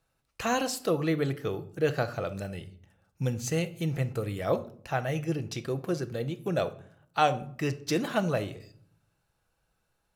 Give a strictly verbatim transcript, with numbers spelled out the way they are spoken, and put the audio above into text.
थार स्टक लेबेलखौ रोखा खालामनानै मोनसे इनभेन्टरिआव थानाय गोरोन्थिखौ फोजोबनायनि उनाव आं गोजोन हां लायो।